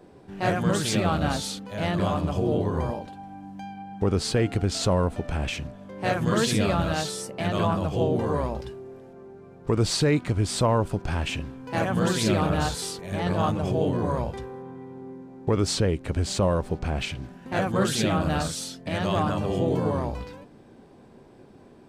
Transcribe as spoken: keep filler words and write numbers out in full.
have mercy on us and on the whole world. For the sake of his sorrowful passion, have mercy on us and on the whole world. For the sake of his sorrowful passion, have mercy on us and on the whole world. For the sake of his sorrowful passion, have mercy on us and on the whole world.